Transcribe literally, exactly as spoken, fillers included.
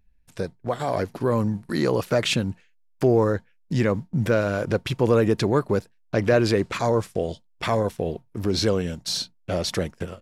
that, wow, I've grown real affection for, you know, the the people that I get to work with. Like that is a powerful, powerful resilience uh, strength.